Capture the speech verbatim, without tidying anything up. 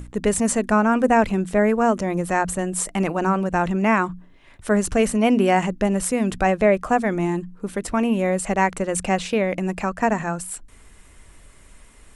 The business had gone on without him very well during his absence, and it went on without him now, for his place in India had been assumed by a very clever man who for twenty years had acted as cashier in the Calcutta house.